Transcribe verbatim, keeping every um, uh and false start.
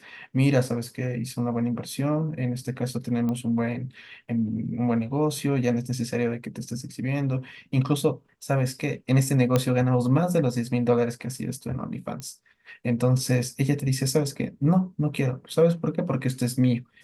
Mira, sabes que hice una buena inversión, en este caso tenemos un buen, em, un buen negocio, ya no es necesario de que te estés exhibiendo. Incluso, ¿sabes qué? En este negocio ganamos más de los diez mil dólares que hacías tú en OnlyFans. Entonces, ella te dice, ¿sabes qué? No, no quiero. ¿Sabes por qué? Porque esto es mío.